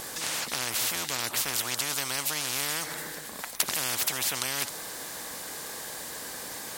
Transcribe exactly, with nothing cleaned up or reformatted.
uh, shoeboxes. We do them every year uh, through Samaritan.